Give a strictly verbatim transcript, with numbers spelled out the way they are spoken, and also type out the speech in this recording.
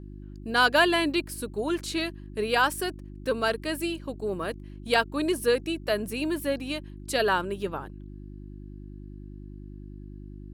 ناگالینڈٕکۍ سکوٗل چھِ ریاست تہٕ مرکزی حکومت یا کُنہِ ذٲتی تنظیٖمہِ ذٔریعہٕ چلاونہٕ یِوان۔